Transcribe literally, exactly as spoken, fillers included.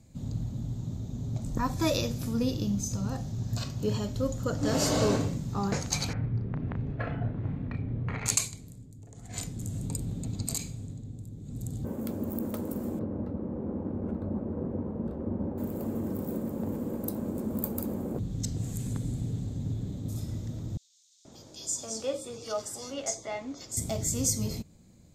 After it's fully installed, you have to put the stove on. And this is your fully attached axis with